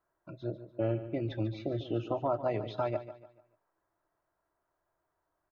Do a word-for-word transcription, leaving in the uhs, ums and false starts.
打字而变成现实说话带有沙哑